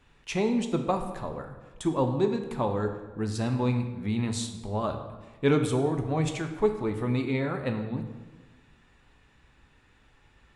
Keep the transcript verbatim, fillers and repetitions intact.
Change the buff color to a livid color resembling venous blood. It absorbed moisture quickly from the air and